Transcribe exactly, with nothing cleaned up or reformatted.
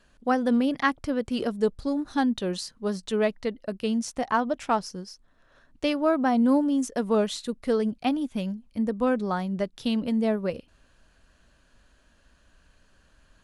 While the main activity of the plume hunters was directed against the albatrosses, they were by no means averse to killing anything in the bird line that came in their way.